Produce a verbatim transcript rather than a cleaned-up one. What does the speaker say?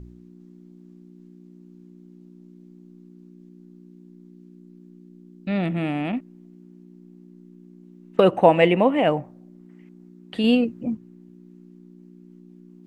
Uhum. Foi como ele morreu. Que